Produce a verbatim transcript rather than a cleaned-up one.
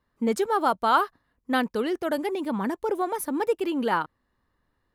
நிஜமாவாப்பா? நான் தொழில் தொடங்க நீங்க மனப்பூர்வமா சம்மதிக்கிறீங்களா?